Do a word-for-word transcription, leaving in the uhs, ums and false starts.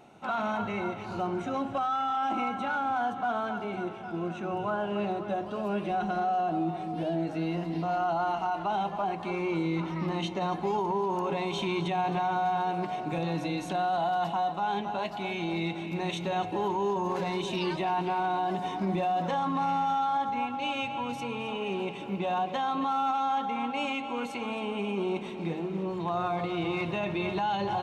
बांधे गम शुफाह जास बांधे कुशवर्त तो जहान गज़िर बाहबा पके नश्ता कुरैशी जानान गज़ि साहबान पके नश्ता कुरैशी जानान ब्यादमा दिनी कुसी ब्यादमा दिनी कुसी गंवाड़ी द बिलाल